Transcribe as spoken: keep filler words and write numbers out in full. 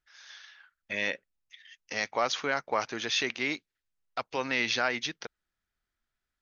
É, é, quase foi a quarta. Eu já cheguei a planejar ir de trem.